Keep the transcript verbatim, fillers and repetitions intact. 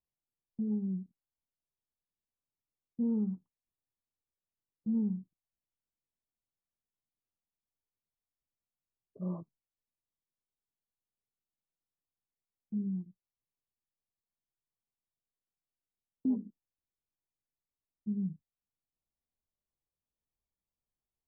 うん、うん、うん。そう。うん、うん、うん。